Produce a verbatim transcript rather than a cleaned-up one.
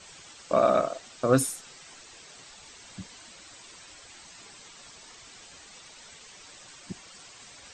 ف... فبس.